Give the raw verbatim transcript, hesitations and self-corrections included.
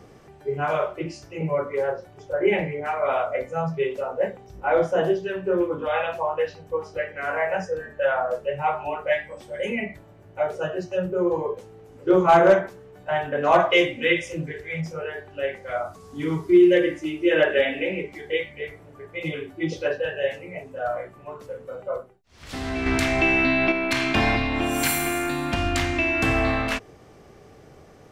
we have a fixed thing what we have to study and we have uh, exams based on that. I would suggest them to join a foundation course like Narayana so that uh, they have more time for studying, and I would suggest them to do hard work and not take breaks in between so that like uh, you feel that it's easier at the ending. If you take breaks in between, you will feel stressed at the ending and uh, it won't work out.